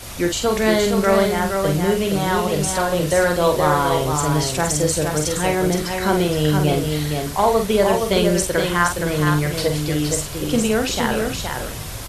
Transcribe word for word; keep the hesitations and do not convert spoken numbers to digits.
Your children, Your children growing up growing and moving up out and, and starting their adult lives, lives and the stresses, and the stresses of retirement, of retirement coming, coming and, and all of the other things, things that are happening, that are happening in your fifties, it can be earth-shattering.